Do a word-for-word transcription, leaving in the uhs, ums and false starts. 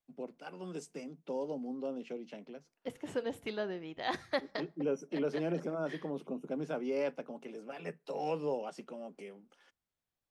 importar dónde estén, todo mundo anda en short y chanclas. Es que es un estilo de vida. Y, y, los, y los señores que andan así como con su camisa abierta, como que les vale todo, así como que